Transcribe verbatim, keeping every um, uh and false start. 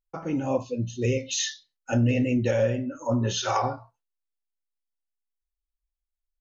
dropping off in flakes and raining down on the Saar.